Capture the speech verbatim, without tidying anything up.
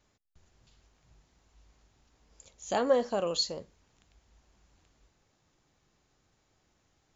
самое хорошее